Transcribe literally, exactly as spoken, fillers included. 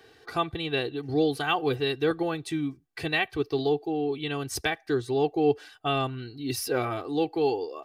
company that rolls out with it, they're going to connect with the local, you know, inspectors, local, um, uh, local